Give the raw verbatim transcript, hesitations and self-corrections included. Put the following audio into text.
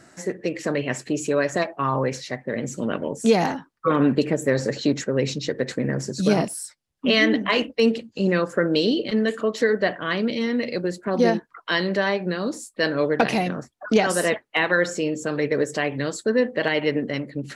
think somebody has P C O S, I always check their insulin levels. Yeah. Um, because there's a huge relationship between those as well. Yes. And mm-hmm. I think, you know, for me in the culture that I'm in, it was probably yeah. undiagnosed than overdiagnosed. Okay. Yes. I don't know that I've ever seen somebody that was diagnosed with it that I didn't then confirm